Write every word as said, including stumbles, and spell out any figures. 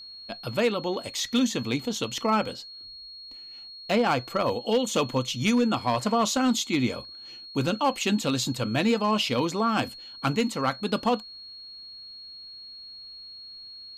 Available exclusively for subscribers. A I Pro also puts you in the heart of our sound studio, with an option to listen to many of our shows live and interact with the pod.